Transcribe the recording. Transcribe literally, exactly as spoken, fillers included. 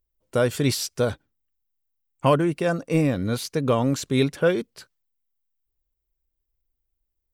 deg friste. Har du ikke en eneste gang spilt høyt?